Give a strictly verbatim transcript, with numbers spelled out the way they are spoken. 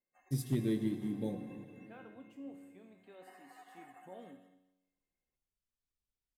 Assistido aí de, de bom? Cara, o último filme que eu assisti bom